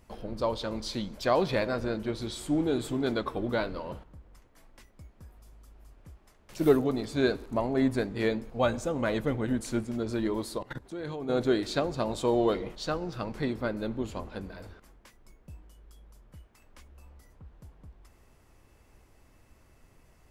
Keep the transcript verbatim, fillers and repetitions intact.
红糟香气，嚼起来那真的就是酥嫩酥嫩的口感哦。这个如果你是忙了一整天，晚上买一份回去吃，真的是有爽。最后呢，就以香肠收尾，香肠配饭能不爽很难。